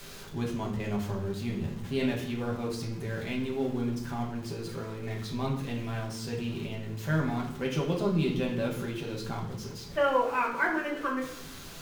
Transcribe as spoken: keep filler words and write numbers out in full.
with Montana Farmers Union. The M F U are hosting their annual women's conferences early next month in Miles City and in Fairmont. Rachel, what's on the agenda for each of those conferences? So um, our women's conference